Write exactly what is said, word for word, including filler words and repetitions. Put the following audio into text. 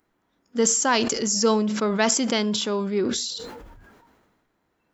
The site is zoned for residential use.